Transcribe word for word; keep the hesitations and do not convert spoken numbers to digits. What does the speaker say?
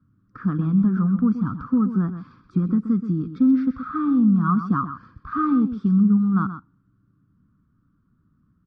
可怜的绒布小兔子觉得自己真是太渺小，太平庸了。